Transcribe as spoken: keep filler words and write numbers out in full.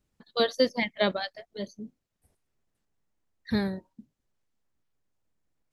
Versus Hyderabad है वैसे। हाँ।